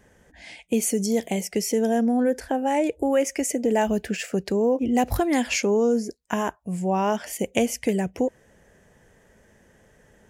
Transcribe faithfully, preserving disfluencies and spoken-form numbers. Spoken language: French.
et se dire est-ce que c'est vraiment le travail ou est-ce que c'est de la retouche photo? La première chose à voir, c'est est-ce que la peau